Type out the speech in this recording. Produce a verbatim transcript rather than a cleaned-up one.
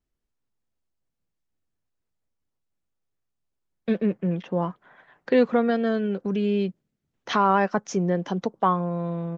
응, 응, 응, 좋아. 그리고 그러면은 우리 다 같이 있는 단톡방